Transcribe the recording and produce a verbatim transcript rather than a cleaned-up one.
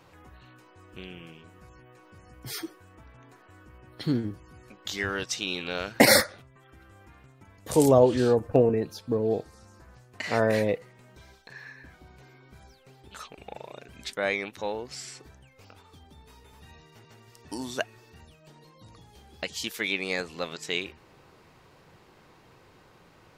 Hmm. Giratina. Pull out your opponents, bro. Alright. Come on. Dragon Pulse. Le I keep forgetting he has Levitate.